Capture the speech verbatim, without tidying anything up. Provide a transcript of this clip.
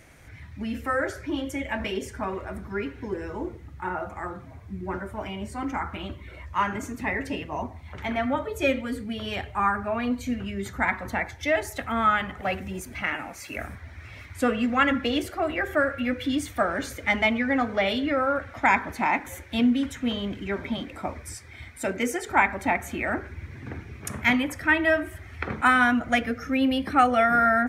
We first painted a base coat of Greek blue of our wonderful Annie Sloan chalk paint on this entire table. And then what we did was we are going to use Crackle Tex just on like these panels here. So you want to base coat your, fir your piece first, and then you're going to lay your Crackle Tex in between your paint coats. So this is Crackle Tex here, and it's kind of um, like a creamy color.